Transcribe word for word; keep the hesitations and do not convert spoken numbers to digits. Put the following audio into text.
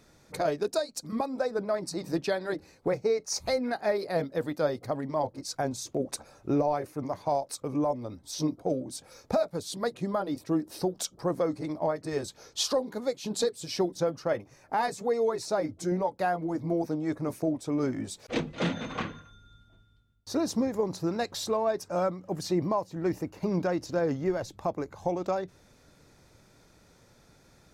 Okay, the date, Monday the nineteenth of January. We're here ten a m every day covering markets and sport live from the heart of London, St Paul's. Purpose, make you money through thought-provoking ideas. Strong conviction tips for short-term trading. As we always say, do not gamble with more than you can afford to lose. So let's move on to the next slide. Um, obviously, Martin Luther King Day today, a U S public holiday.